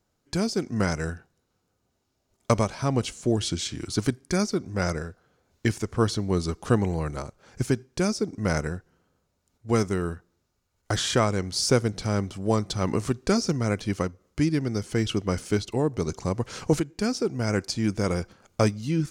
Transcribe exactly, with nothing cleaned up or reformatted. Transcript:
doesn't matter about how much force is used, if it doesn't matter if the person was a criminal or not, if it doesn't matter whether I shot him seven times one time, if it doesn't matter to you if I beat him in the face with my fist or a billy club, or, or if it doesn't matter to you that a, a youth